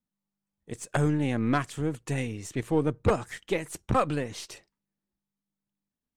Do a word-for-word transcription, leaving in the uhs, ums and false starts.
It's only a matter of days before the book gets published.